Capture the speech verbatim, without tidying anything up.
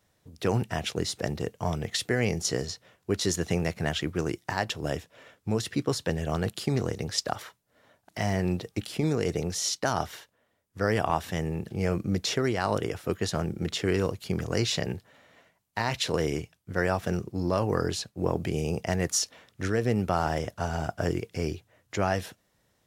don't actually spend it on experiences, which is the thing that can actually really add to life. Most people spend it on accumulating stuff. And accumulating stuff, very often, you know, materiality, a focus on material accumulation, actually very often lowers well-being, and it's driven by uh, a, a drive